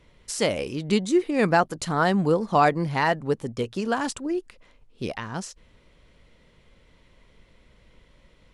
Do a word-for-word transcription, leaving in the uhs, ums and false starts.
"Say, did you hear about the time Will Hardin had with the Dickie last week?" he asked.